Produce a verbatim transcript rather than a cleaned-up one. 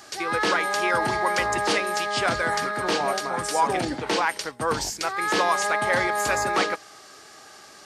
Feel it right here, we were meant to change each other. Walking through the black perverse, nothing's lost. I carry obsession like a